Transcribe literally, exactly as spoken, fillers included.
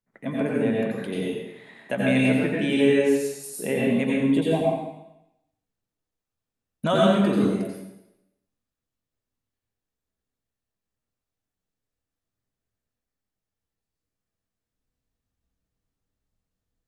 emprender, porque también repetir es, eh, en muchos momentos. No, no me tus